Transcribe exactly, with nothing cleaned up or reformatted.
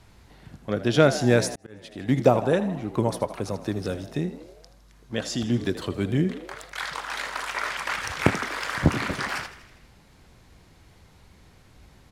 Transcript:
On a déjà un cinéaste belge qui est Luc Dardenne. Je commence par présenter mes invités. Merci Luc d'être venu.